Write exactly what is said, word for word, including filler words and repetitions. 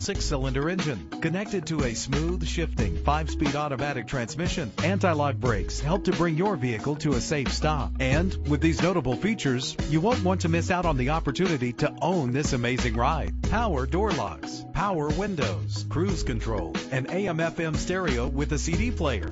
Six-cylinder engine connected to a smooth shifting five-speed automatic transmission. Anti-lock brakes help to bring your vehicle to a safe stop. And with these notable features, you won't want to miss out on the opportunity to own this amazing ride. Power door locks, power windows, cruise control, and A M F M stereo with a C D player.